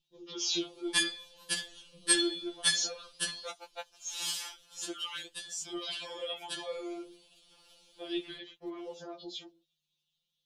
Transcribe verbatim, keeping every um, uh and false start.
Avec les attention.